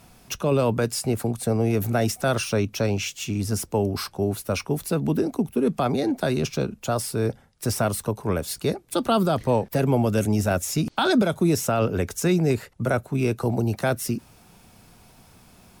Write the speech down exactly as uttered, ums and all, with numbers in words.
W szkole obecnie funkcjonuje w najstarszej części zespołu szkół w Staszkówce, w budynku, który pamięta jeszcze czasy cesarsko-królewskie. Co prawda po termomodernizacji, ale brakuje sal lekcyjnych, brakuje komunikacji.